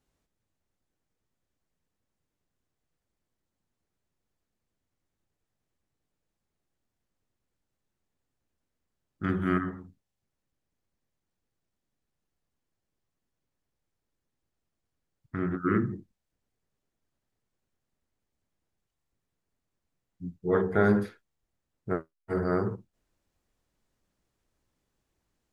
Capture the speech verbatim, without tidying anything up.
Uhum. Uhum. Importante. Uhum.